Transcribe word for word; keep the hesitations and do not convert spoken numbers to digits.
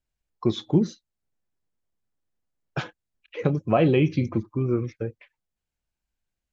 Cuscuz? Eu não- Vai leite em cuscuz, eu não sei.